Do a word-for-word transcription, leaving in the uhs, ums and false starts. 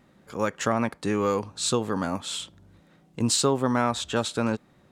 electronic duo Silvermouse. In Silvermouse, Justin is